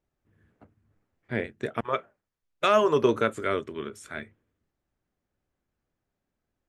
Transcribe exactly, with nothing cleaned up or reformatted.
はい。で、あま、青の洞窟があるところです。はい。